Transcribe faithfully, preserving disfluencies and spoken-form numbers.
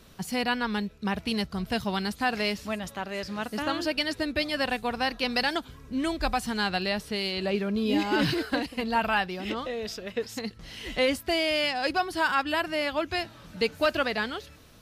Ser Ana Martínez Concejo, buenas tardes. Buenas tardes, Marta. Estamos aquí en este empeño de recordar que en verano nunca pasa nada, le hace la ironía en la radio, ¿no? Eso es. Este, hoy vamos a hablar de golpe de cuatro veranos.